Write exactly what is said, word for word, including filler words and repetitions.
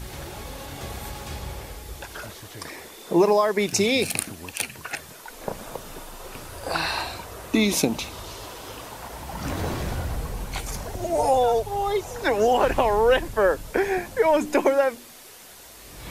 A little R B T. Decent. Whoa! What a ripper! He almost tore that